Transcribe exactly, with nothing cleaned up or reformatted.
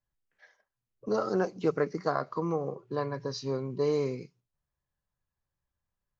No, no, yo practicaba como la natación de,